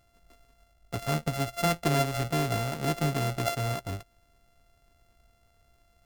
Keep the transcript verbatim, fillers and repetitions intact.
Es fanden sich zeitgenössische Bilder, ebenbürtige und